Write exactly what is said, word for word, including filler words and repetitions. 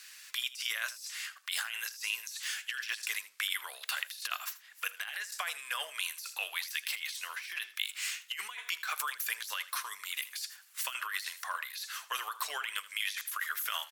B T S, behind the scenes, you're just getting B-roll type stuff. But that is by no means always the case, nor should it be. You might be covering things like crew meetings, fundraising parties, or the recording of music for your film.